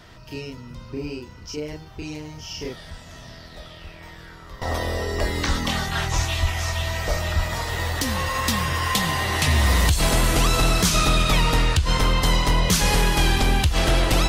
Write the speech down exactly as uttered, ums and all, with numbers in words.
King Big Championship.